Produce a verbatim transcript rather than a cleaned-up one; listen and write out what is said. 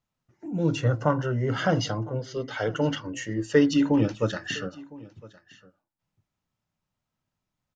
目前放置于汉翔公司台中厂区飞机公园做展示。